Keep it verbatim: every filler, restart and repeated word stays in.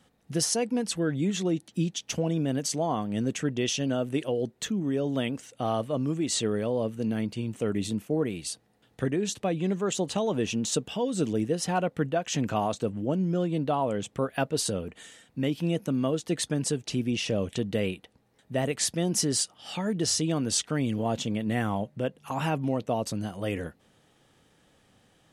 The segments were usually each twenty minutes long in the tradition of the old two-reel length of a movie serial of the nineteen thirties and forties. Produced by Universal Television, supposedly this had a production cost of one million dollars per episode, making it the most expensive T V show to date. That expense is hard to see on the screen watching it now, but I'll have more thoughts on that later.